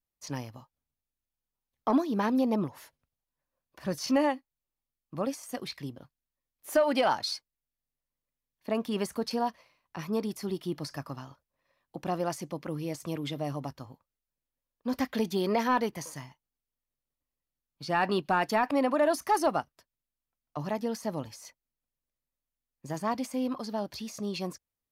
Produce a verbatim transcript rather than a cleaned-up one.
najevo. O mojí mámě nemluv. Proč ne? Boris se už klíbil. Co uděláš? Frankie vyskočila a hnědý culík jí poskakoval. Upravila si popruhy jasně růžového batohu. No tak lidi, nehádejte se. Žádný páťák mi nebude rozkazovat. Ohradil se Volis. Za zády se jim ozval přísný ženský